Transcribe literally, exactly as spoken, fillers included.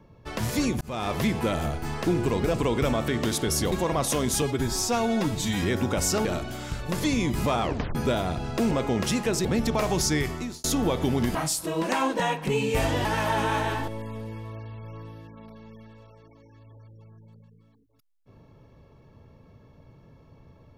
Viva a Vida, um programa, programa feito especial. Informações sobre saúde e educação. Viva a Vida, uma com dicas e mente para você e sua comunidade. Pastoral da Criança.